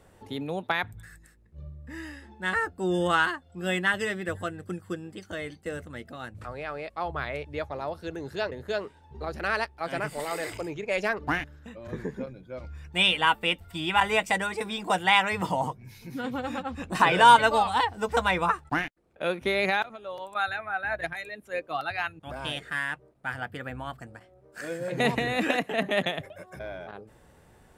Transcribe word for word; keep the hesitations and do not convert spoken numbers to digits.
ทีมนู้นแป๊บน่ากลัวเงยหน้าขึ้นไปมีแต่คนคุ้นๆที่เคยเจอสมัยก่อนเอางี้เอางี้เป้าหมายเดียวของเราก็คือหนึ่งเครื่องหนึ่งเครื่องเราชนะแล้วเราชนะของเราเนี่ยคนหนึ่งคิดไงช่างเออหนึ่งเครื่องหนึ่งเครื่องนี่ลาปิดผีมาเรียกฉันด้วยฉันวิ่งคนแรกไม่บอกหลายรอบแล้วกูเอ๊ะลุกทำไมวะโอเคครับฮัลโหลมาแล้วมาแล้วเดี๋ยวให้เล่นเซอร์ก่อนแล้วกันโอเคครับไปลาปิดเราไปมอบกันไป